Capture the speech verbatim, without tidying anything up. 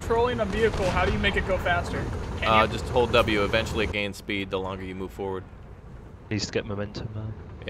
controlling a vehicle, how do you make it go faster? Can uh, you? Just hold W. Eventually it gains speed the longer you move forward. Needs to get momentum, man.